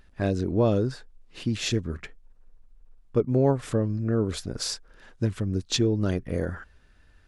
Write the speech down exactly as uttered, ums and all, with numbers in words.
As it was, he shivered, but more from nervousness than from the chill night air.